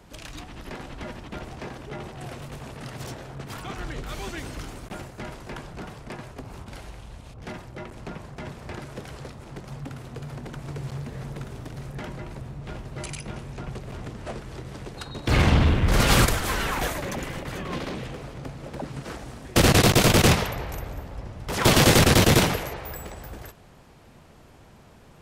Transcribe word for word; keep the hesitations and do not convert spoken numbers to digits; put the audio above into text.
Cover me! I'm moving!